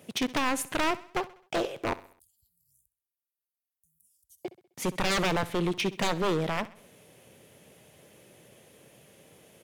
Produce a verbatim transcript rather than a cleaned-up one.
Felicità astratta e no. Si trova la felicità vera?